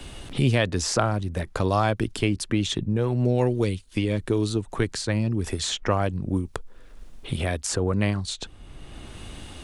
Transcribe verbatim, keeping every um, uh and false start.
He had decided that Calliope Catesby should no more wake the echoes of quicksand with his strident whoop. He had so announced.